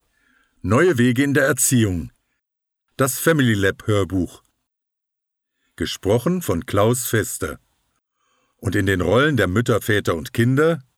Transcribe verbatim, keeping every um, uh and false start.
Neue Wege in der Erziehung. Das Family Lab Hörbuch. Gesprochen von Klaus Fester. Und in den Rollen der Mütter, Väter und Kinder